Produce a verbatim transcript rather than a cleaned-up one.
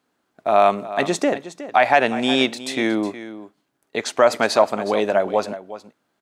Um, I just did. I just did. I had a need to express myself in a way that I wasn't